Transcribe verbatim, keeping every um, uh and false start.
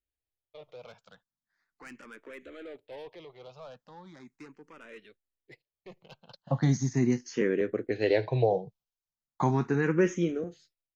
terrestre. Cuéntame, cuéntamelo todo, que lo quiero saber todo y hay tiempo para ello. Ok, sí sería chévere porque sería como, como tener vecinos